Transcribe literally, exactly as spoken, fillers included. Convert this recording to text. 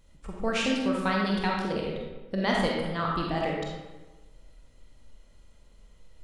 Proportions were finely calculated. The method could not be bettered.